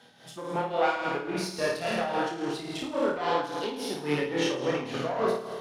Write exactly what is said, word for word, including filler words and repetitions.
Facebook Mobile app, at least uh, ten dollars, you will receive two hundred dollars instantly in additional winnings, regardless